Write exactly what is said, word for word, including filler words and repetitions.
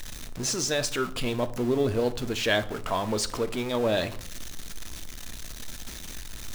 Missus Nestor came up the little hill to the shack where Tom was clicking away.